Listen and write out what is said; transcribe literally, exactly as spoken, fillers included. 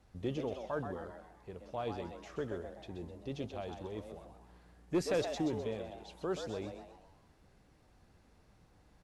digital hardware, it applies a trigger to the digitized waveform. This has two advantages. Firstly,